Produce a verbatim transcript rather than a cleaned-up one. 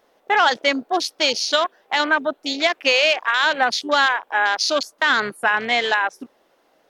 Però al tempo stesso è una bottiglia che ha la sua uh, sostanza nella struttura